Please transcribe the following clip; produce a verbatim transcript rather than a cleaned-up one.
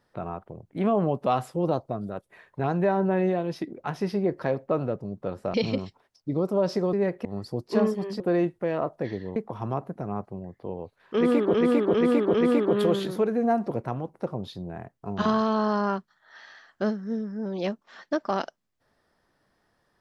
たなと思って。今思うと、あ、そうだったんだ。なんであんなにあのし足しげく通ったんだと思ったらさ、うん、仕事は仕事で、うん、そっちはそっちでいっぱいあったけど、結構ハマってたなと思うと、で、結構、で、結構、で、結構、で、結構調子、それでなんとか保ってたかもしれない。うん。ああ、うんうんうん。いや、なんか、